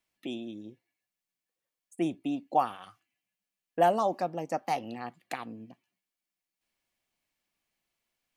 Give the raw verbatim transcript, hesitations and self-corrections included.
ปีสี่ปีกว่าแล้วเรากำลังจะแต่งงานกัน